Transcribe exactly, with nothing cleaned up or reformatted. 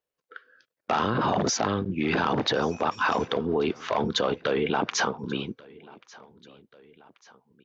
把學生與校長或校董會放在對立層面